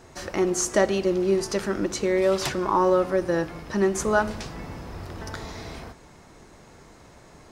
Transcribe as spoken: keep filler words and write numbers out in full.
and studied and used different materials from all over the peninsula.